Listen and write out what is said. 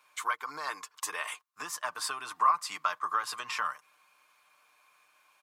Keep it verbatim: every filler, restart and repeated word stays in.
Recommend today. This episode is brought to you by Progressive Insurance.